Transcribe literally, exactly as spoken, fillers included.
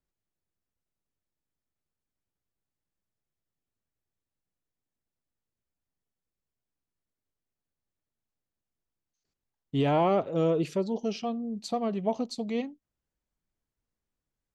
Ja, äh, ich versuche schon zweimal die Woche zu gehen.